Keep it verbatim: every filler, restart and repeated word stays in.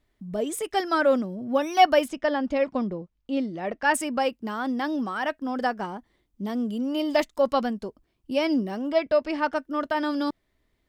Bicycle ಮಾರೋನು ಒಳ್ಳೆ bicycle ಅಂತ್ಹೇಳ್ಕೊಂಡು ಈ ಲಡ್ಕಾಸಿ ಬೈಕ್‌ನ ನಂಗ್ ಮಾರಕ್ ನೋಡ್ದಾಗ ನಂಗ್ ಇನ್ನಿಲ್ದಷ್ಟ್ ಕೋಪ ಬಂತು. ಏನ್ ನಂಗೇ ಟೋಪಿ ಹಾಕಕ್ ನೋಡ್ತಾನವ್ನು!